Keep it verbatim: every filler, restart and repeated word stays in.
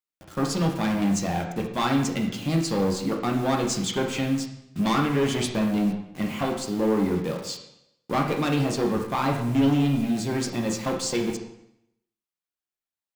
Personal Finance app that finds and cancels your unwanted subscriptions, monitors your spending, and helps lower your bills. Rocket Money has over five million users and has helped save its